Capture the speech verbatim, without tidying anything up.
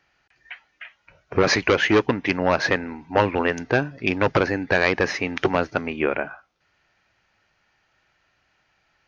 La situació continua sent molt dolenta i no presenta gaires símptomes de millora.